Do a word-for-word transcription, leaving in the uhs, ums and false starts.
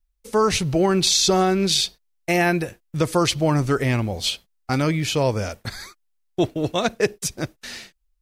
firstborn sons and the firstborn of their animals. I know you saw that. What?